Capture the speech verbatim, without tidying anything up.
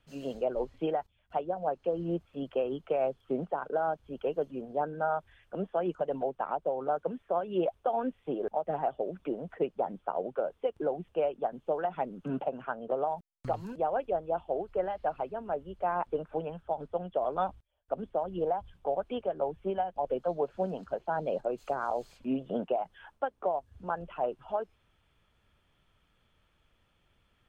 語言嘅老師呢，係因為基於自己嘅選擇啦，自己嘅原因啦，咁所以佢哋冇打到啦。咁所以當時我哋係好短缺人手嘅，即係老師嘅人數呢係唔平衡嘅咯。咁有一樣嘢好嘅呢，就係因為依家政府已經放鬆咗啦。咁所以呢，嗰啲嘅老師呢，我哋都會歡迎佢翻嚟去教語言嘅。不過問題開